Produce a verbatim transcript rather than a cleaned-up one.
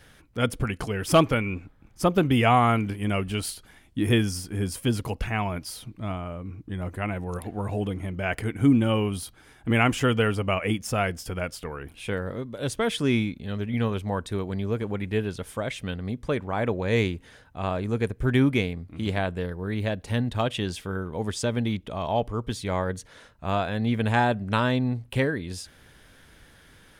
That's pretty clear. Something something beyond, you know, just his his physical talents, um, you know, kind of were, were holding him back. Who, who knows? I mean, I'm sure there's about eight sides to that story. Sure. Especially, you know, you know, there's more to it when you look at what he did as a freshman. I mean, he played right away. Uh, you look at the Purdue game he had there where he had ten touches for over seventy uh, all-purpose yards uh, and even had nine carries.